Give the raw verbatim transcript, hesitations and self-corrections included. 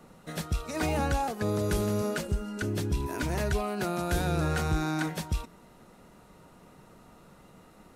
Give me a love, oh. I'm gonna